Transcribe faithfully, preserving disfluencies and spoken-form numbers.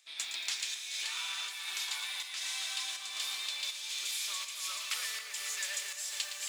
With songs of praises.